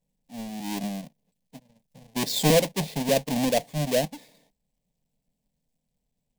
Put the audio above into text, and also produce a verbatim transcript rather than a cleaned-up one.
y de suerte llegué a primera fila.